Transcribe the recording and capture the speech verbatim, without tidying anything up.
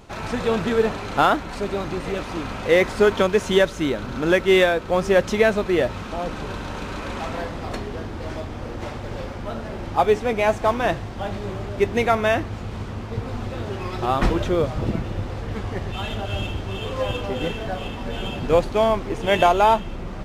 हाँ एक सौ चौंतीस सी एफ सी है, मतलब कि कौन सी अच्छी गैस होती है? अब इसमें गैस कम है, कितनी कम है? हाँ पूछो। ठीक है दोस्तों, इसमें डाला